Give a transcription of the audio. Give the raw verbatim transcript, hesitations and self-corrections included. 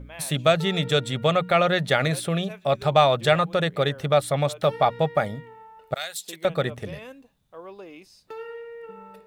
ଶିବାଜୀ ନିଜ ଜୀବନ କାଳରେ ଜାଣିଶୁଣି ଅଥବା ଅଜାଣତରେ କରିଥିବା ସମସ୍ତ ପାପ ପାଇଁ ପ୍ରାୟଶ୍ଚିତ କରିଥିଲେ ।